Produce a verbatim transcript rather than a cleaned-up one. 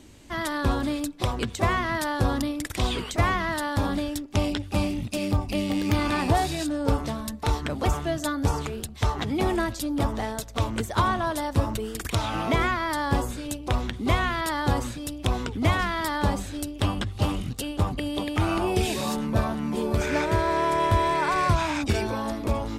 Drowning, you're drowning, you're drowning, ing, ing, ing, ing. And I heard you moved on, from whispers on the street. A new notch in your belt is all I'll ever be. Now I see, now I see, now I see. Mom, he was long gone.